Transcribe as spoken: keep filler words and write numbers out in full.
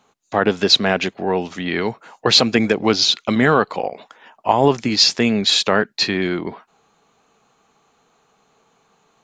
part of this magic worldview, or something that was a miracle. All of these things start to